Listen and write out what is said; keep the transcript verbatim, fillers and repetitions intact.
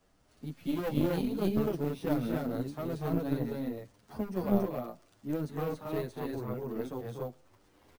이 비용이 이걸 조시하는 산업현장의 풍조가 이런 사업체의 사고를 계속 계속